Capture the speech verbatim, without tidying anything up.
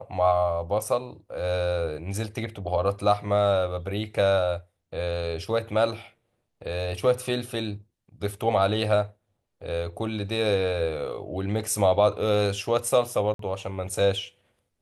مع بصل، آه، نزلت جبت بهارات لحمة، بابريكا، آه، شوية ملح، آه، شوية فلفل ضفتهم عليها. آه، كل ده، آه، والميكس مع بعض، آه، شوية صلصة برضو عشان ما انساش.